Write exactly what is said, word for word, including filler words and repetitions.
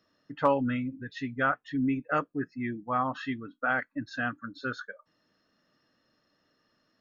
She told me that she got to meet up with you while she was back in San Francisco.